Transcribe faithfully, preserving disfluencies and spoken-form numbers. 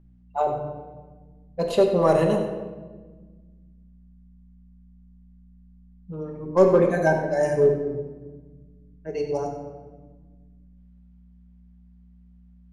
हाँ, अक्षय कुमार है ना। हम्म, बहुत बढ़िया गाना गाया है वो भी। अरे वाह।